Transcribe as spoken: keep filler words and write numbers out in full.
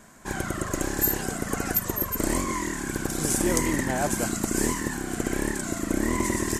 Cheiro de merda.